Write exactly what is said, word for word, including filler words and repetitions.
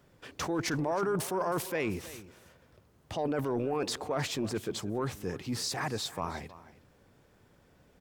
tortured, martyred for our faith. Paul never once questions if it's worth it. He's satisfied.